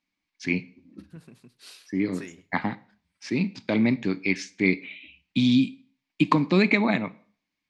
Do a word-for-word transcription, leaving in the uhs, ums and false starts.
Sí. Sí, o Sí. ajá. Sí, totalmente. Este, y y con todo y que, bueno